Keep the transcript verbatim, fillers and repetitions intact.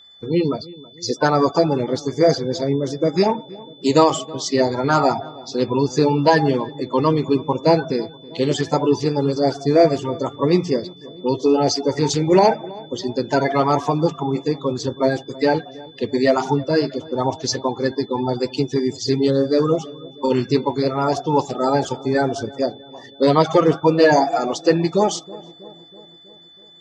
mismas que se están adoptando en el resto de ciudades en esa misma situación. Y dos, pues si a Granada se le produce un daño económico importante que no se está produciendo en otras ciudades o en otras provincias, producto de una situación singular, pues intentar reclamar fondos, como dice, con ese plan especial que pedía la Junta y que esperamos que se concrete con más de quince o dieciséis millones de euros por el tiempo que Granada estuvo cerrada en su actividad no esencial. Lo demás corresponde a, a los técnicos.